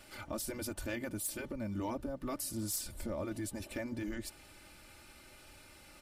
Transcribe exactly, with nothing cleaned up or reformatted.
Außerdem ist er Träger des Silbernen Lorbeerblatts. Das ist für alle, die es nicht kennen, die höchste